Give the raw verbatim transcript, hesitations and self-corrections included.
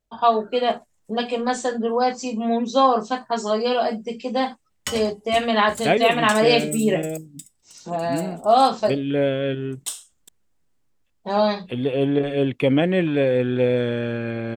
وكده. لكن مثلا دلوقتي بمنظار فتحة صغيرة قد كده ت- تعمل ع- ايوه تعمل مش عملية كبيرة. ال- فا مم. اه ف ال ال اه ال ال ال كمان ال ال